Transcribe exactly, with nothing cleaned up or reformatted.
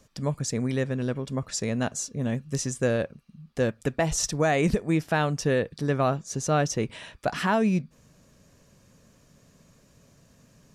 democracy, and we live in a liberal democracy, and that's, you know, this is the the the best way that we've found to, to live our society. But how you